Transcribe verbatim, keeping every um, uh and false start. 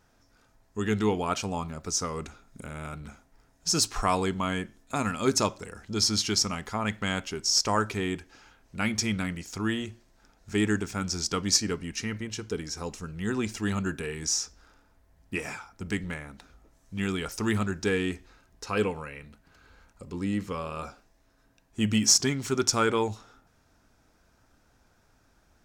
We're going to do a watch-along episode, and this is probably my, I don't know, it's up there. This is just an iconic match. It's Starrcade nineteen ninety-three. Vader defends his W C W championship that he's held for nearly three hundred days. Yeah, the big man. Nearly a three hundred day title reign. I believe uh, he beat Sting for the title.